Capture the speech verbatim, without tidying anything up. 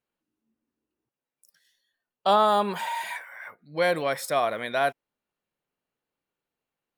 Um, where do I start? I mean, that